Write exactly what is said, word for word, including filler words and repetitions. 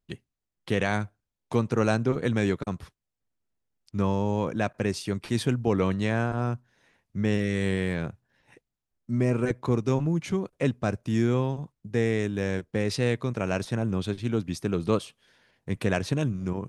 sí, que era controlando el mediocampo. No, la presión que hizo el Boloña me, me recordó mucho el partido del eh, P S G contra el Arsenal. No sé si los viste los dos, en que el Arsenal no,